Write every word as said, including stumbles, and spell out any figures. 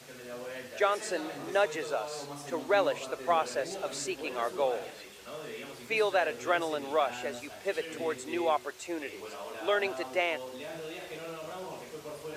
Johnson nudges us to relish the process of seeking our goals. Feel that adrenaline rush as you pivot towards new opportunities, learning to dance